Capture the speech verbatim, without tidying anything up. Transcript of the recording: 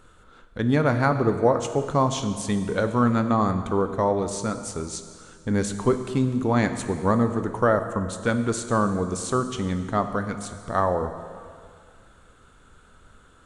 And yet a habit of watchful caution seemed ever and anon to recall his senses, and his quick, keen glance would run over the craft from stem to stern with a searching and comprehensive power.